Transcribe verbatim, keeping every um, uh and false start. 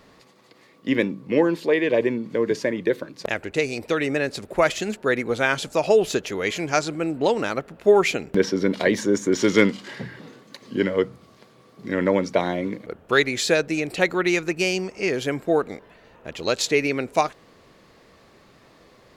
even more inflated. I didn't notice any difference. After taking thirty minutes of questions, Brady was asked if the whole situation hasn't been blown out of proportion. This isn't ISIS. This isn't, you know, you know, no one's dying. But Brady said the integrity of the game is important. At Gillette Stadium in Fox.